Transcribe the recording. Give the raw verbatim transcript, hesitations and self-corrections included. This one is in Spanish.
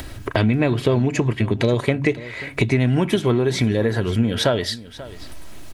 A mí me ha gustado mucho porque he encontrado gente que tiene muchos valores similares a los míos, ¿sabes?